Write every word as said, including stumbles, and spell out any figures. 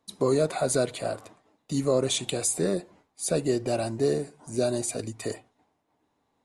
باید حذر کرد. دیوار شکسته، سگ درنده، زن سلیطه